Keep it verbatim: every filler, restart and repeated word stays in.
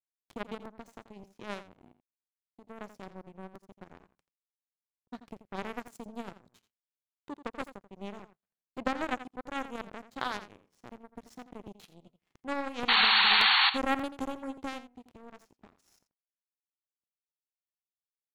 che abbiamo passato insieme ed ora siamo di nuovo separati. Ma che fare, rassegnarci? Tutto questo finirà ed allora ti potrai riabbracciare, saremo per sempre vicini, noi e le bambine, e rammenteremo i tempi che ora si passano.